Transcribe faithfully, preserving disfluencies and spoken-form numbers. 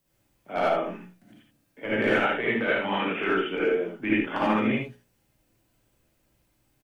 Um, and again, I think that monitors the, the economy.